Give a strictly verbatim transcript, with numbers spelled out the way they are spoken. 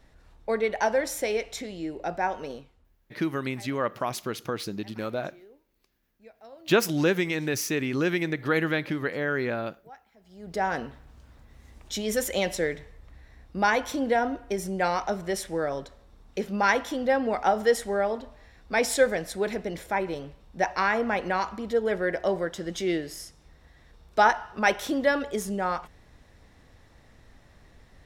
Or did others say it to you about me? Vancouver means you are a prosperous person. Did you know that? Just living in this city, living in the greater Vancouver area. What have you done? Jesus answered, my kingdom is not of this world. If my kingdom were of this world, my servants would have been fighting that I might not be delivered over to the Jews. But my kingdom is not